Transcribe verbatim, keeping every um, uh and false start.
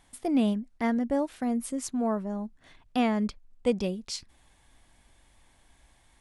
the name Amabel Frances Morville and the date.